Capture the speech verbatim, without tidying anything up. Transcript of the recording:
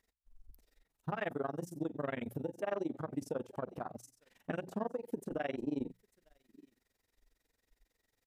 Hi everyone, this is Luke Moroney for the Daily Property Search Podcast, and the topic for today is